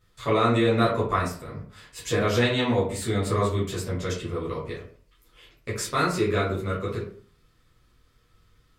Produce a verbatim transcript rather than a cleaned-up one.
Holandię narkopaństwem, z przerażeniem opisując rozwój przestępczości w Europie. Ekspansję gangów narkotyków